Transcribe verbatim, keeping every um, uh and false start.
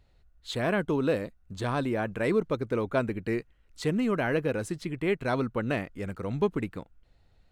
Share ஆட்டோவுல ஜாலியா driver பக்கத்துல உக்காந்துகிட்டு சென்னையோட அழக ரசிச்சுக்கிட்டே டிராவல் பண்ண எனக்கு ரொம்ப பிடிக்கும்.